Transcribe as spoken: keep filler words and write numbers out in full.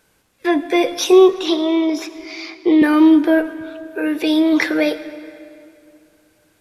The book contains a number of incorrect